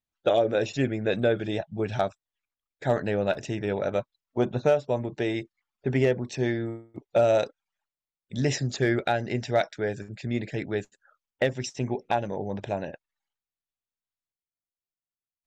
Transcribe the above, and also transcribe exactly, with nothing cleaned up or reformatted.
that I'm assuming that nobody would have currently on that T V or whatever. Would the first one would be to be able to uh, listen to and interact with and communicate with every single animal on the planet.